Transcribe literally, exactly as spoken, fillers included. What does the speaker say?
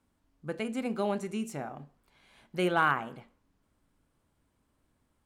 But they didn't go into detail. They lied.